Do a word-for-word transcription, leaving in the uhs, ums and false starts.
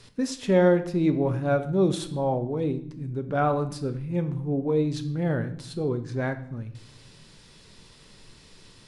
This charity will have no small weight in the balance of him who weighs merit so exactly.